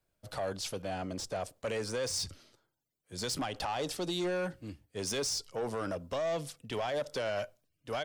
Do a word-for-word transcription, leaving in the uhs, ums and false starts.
cards for them and stuff. But is this is this my tithe for the year? Mm. Is this over and above? Do I have to do I